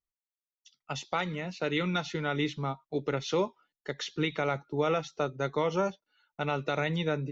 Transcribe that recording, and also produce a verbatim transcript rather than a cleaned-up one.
Espanya seria un nacionalisme opressor que explica l'actual estat de coses en el terreny identitari.